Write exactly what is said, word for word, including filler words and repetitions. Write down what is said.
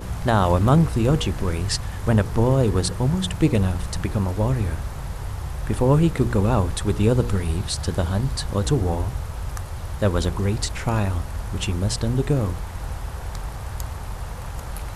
Now among the Ojibways, when a boy was almost big enough to become a warrior, before he could go out with the other braves to the hunt or to war, there was a great trial which he must undergo.